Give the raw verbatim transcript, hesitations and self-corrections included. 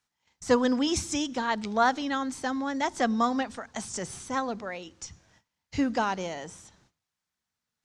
So when we see God loving on someone, that's a moment for us to celebrate who God is.